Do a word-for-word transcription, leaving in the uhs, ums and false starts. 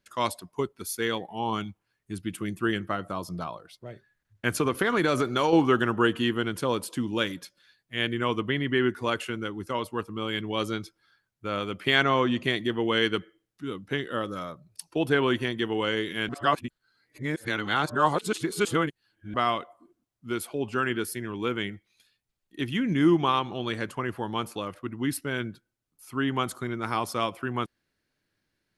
cost to put the sale on is between three and five thousand dollars. Right. And so the family doesn't know they're going to break even until it's too late. And, you know, the Beanie Baby collection that we thought was worth a million wasn't. The the piano you can't give away. The or the pool table you can't give away. And about this whole journey to senior living. If you knew mom only had twenty-four months left, would we spend three months cleaning the house out, three months